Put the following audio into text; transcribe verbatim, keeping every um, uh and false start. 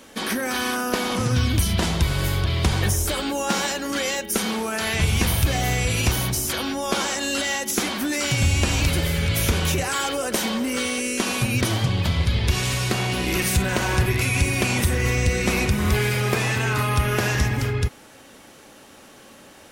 ground, and someone ripped away your faith, someone let you bleed, forgot what you need. It's not easy moving on.